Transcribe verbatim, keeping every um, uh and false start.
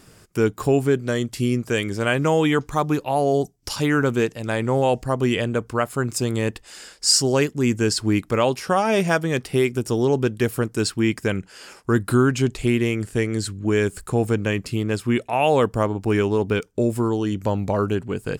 the COVID nineteen things. And I know you're probably all tired of it, and I know I'll probably end up referencing it slightly this week, but I'll try having a take that's a little bit different this week than regurgitating things with COVID nineteen, as we all are probably a little bit overly bombarded with it.